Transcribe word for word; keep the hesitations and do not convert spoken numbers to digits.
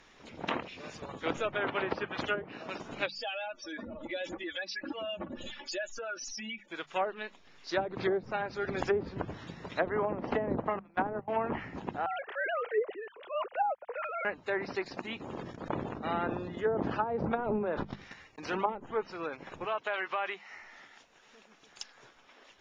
What's up, everybody? It's Pittsburgh. Shout out to you guys at the Adventure Club, Jessa, Seek, the department, Geography Earth Science Organization, everyone was standing in front of the Matterhorn. Uh, thirty-six feet on Europe's highest mountain lift in Zermatt, Switzerland. What up, everybody?